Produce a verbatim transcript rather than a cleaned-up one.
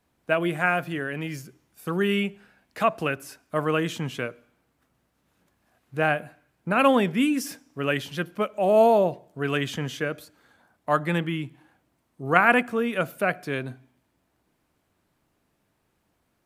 that we have here in these three couplets of relationship. That not only these relationships, but all relationships are going to be radically affected